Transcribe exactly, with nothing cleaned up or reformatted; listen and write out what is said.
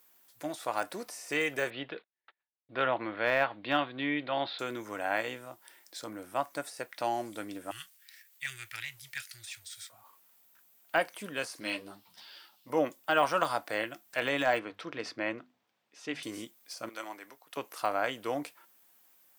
Bonsoir à toutes, c'est David de l'Orme Vert, bienvenue dans ce nouveau live. Nous sommes le vingt-neuf septembre deux mille vingt et on va parler d'hypertension ce soir. Actu de la semaine. Bon, alors je le rappelle, les lives toutes les semaines, c'est fini, ça me demandait beaucoup trop de travail, donc